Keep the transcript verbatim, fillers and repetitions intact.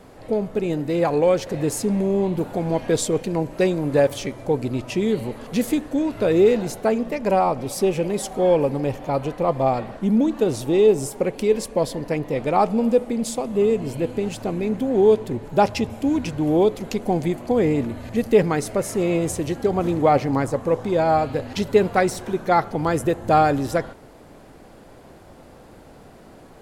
Compreender a lógica desse mundo como uma pessoa que não tem um déficit cognitivo dificulta ele estar integrado, seja na escola, no mercado de trabalho. E muitas vezes, para que eles possam estar integrados, não depende só deles, depende também do outro, da atitude do outro que convive com ele, de ter mais paciência, de ter uma linguagem mais apropriada, de tentar explicar com mais detalhes